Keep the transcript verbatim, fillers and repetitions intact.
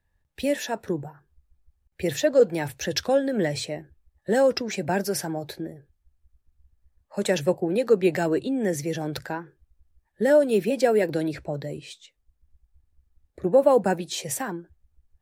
Pierwsza próba. Pierwszego dnia w przedszkolnym lesie Leo czuł się bardzo samotny. Chociaż wokół niego biegały inne zwierzątka, Leo nie wiedział, jak do nich podejść. Próbował bawić się sam,